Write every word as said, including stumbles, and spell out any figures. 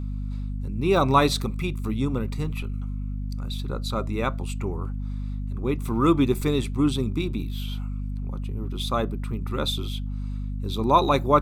and neon lights compete for human attention. I sit outside the Apple store and wait for Ruby to finish bruising B Bs. Watching her decide between dresses is a lot like watching